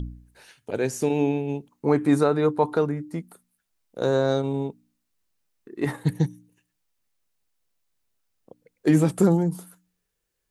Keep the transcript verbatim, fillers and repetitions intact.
Parece um, um episódio apocalíptico. Ahm, exatamente.